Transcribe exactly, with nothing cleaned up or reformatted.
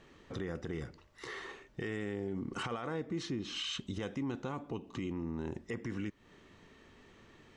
τρία τρία. Ε, χαλαρά επίσης γιατί μετά από την επιβλητή